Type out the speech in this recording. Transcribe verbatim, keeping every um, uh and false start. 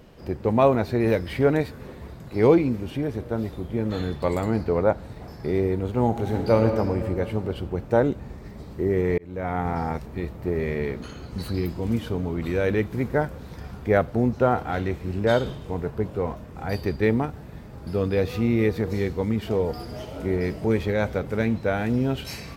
tomado una serie de acciones que hoy inclusive se están discutiendo en el Parlamento, ¿verdad? Eh, nosotros hemos presentado en esta modificación presupuestal eh, la, este, el fideicomiso de movilidad eléctrica que apunta a legislar con respecto a este tema, donde allí ese fideicomiso que puede llegar hasta treinta años